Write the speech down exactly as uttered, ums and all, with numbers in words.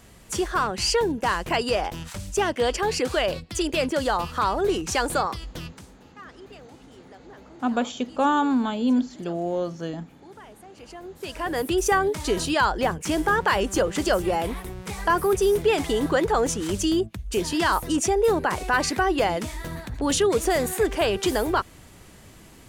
七号盛大开业，价格超实惠，进店就有好礼相送。Обощекам моим слезы。五百三十升对开门冰箱只需要两千八百九十九元，八公斤变频滚筒洗衣机只需要一千六百八十八元，五十五寸四 K 智能网。